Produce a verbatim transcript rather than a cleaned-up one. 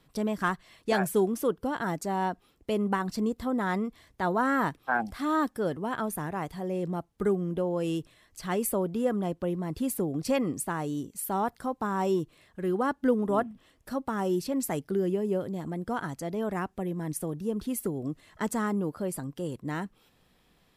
ใช่ไหมคะอย่างสูงสุดก็อาจจะเป็นบางชนิดเท่านั้นแต่ว่าถ้าเกิดว่าเอาสาหร่ายทะเลมาปรุงโดยใช้โซเดียมในปริมาณที่สูงเช่นใส่ซอสเข้าไปหรือว่าปรุงรสเข้าไปเช่นใส่เกลือเยอะๆเนี่ยมันก็อาจจะได้รับปริมาณโซเดียมที่สูงอาจารย์หนูเคยสังเกตนะ